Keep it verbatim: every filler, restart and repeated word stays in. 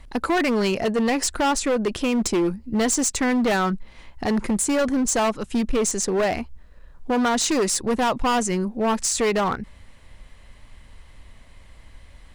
Accordingly, at the next crossroad they came to, Nessus turned down and concealed himself a few paces away, while Malchus, without pausing, walked straight on.